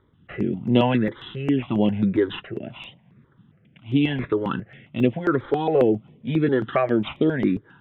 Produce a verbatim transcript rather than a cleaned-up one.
to, knowing that He is the one who gives to us. He is the one. And if we were to follow, even in Proverbs thirty,